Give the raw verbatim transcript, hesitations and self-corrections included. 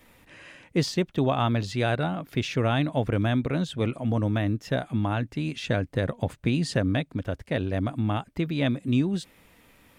Is-Sibt huwa għamel żjara fix-Shrine of Remembrance u l-Monument Malti Shelter of Peace hemmhekk meta tkellem ma' T V M News.